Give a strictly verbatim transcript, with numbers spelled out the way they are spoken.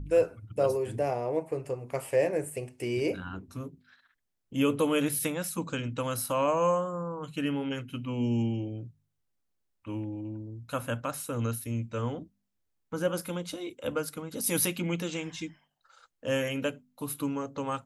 Da, da luz da Bastante. alma, quando tomo café, né? Você tem que ter. Exato. E eu tomo ele sem açúcar, então é só aquele momento do, do café passando, assim, então. Mas é basicamente, é basicamente assim. Eu sei que muita gente é, ainda costuma tomar